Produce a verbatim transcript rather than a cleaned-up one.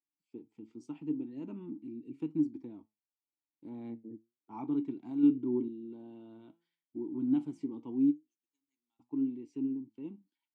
في في في صحة البني آدم ال الfitness بتاعه، آآ عضلة القلب وال و والنَفَس يبقى طويل كل سلِّم فاهم؟